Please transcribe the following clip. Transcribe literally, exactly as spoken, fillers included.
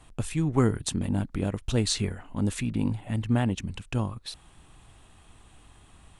A few words may not be out of place here on the feeding and management of dogs.